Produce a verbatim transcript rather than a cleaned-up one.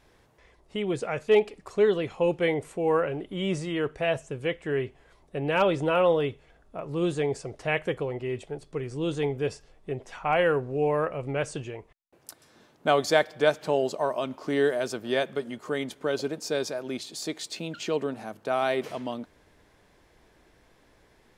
He was, I think, clearly hoping for an easier path to victory, and now he's not only uh, losing some tactical engagements, but he's losing this entire war of messaging. Now, exact death tolls are unclear as of yet, but Ukraine's president says at least sixteen children have died among